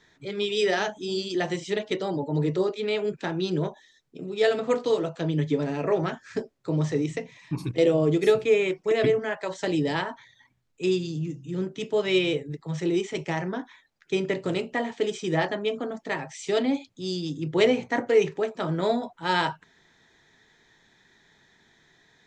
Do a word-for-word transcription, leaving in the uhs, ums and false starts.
en mi vida y las decisiones que tomo, como que todo tiene un camino, y a lo mejor todos los caminos llevan a Roma, como se dice, pero yo creo que puede haber una causalidad y, y un tipo de, de, ¿cómo se le dice? Karma, que interconecta la felicidad también con nuestras acciones y, y puedes estar predispuesta o no a